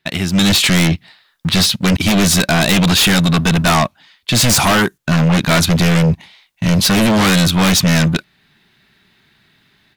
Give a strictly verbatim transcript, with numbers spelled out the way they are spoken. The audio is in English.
his ministry, just when he was uh, able to share a little bit about just his heart and what God's been doing. And so even more than his voice, man, but